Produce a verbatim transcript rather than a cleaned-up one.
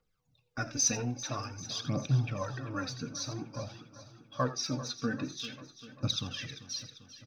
At the same time, Scotland Yard arrested some of Hartzell's British associates.